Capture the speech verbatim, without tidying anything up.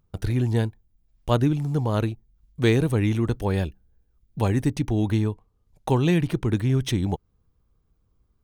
രാത്രിയിൽ ഞാൻ പതിവിൽ നിന്ന് മാറി വേറെ വഴിയിലൂടെ പോയാൽ വഴി തെറ്റിപ്പോവുകയോ കൊള്ളയടിക്കപ്പെടുകയോ ചെയ്യുമോ?